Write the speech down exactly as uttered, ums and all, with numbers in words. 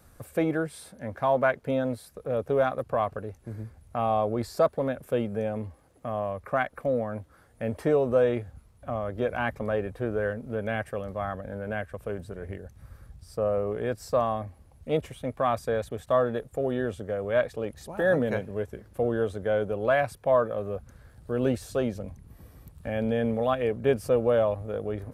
feeders and callback pens uh, throughout the property. Mm-hmm. uh, we supplement feed them uh, cracked corn until they uh, get acclimated to their, their natural environment and the natural foods that are here. So it's uh, interesting process. We started it four years ago. We actually experimented wow, okay. with it four years ago, the last part of the release season. And then it did so well that we